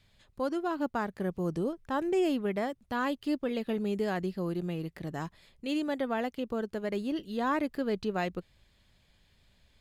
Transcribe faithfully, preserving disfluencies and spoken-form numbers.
பொதுவாக பார்க்கிற போது தந்தையை விட தாய்க்கு பிள்ளைகள் மீது அதிக உரிமை இருக்கிறதா? நீதிமன்ற வழக்கை பொறுத்தவரையில் யாருக்கு வெற்றி வாய்ப்பு?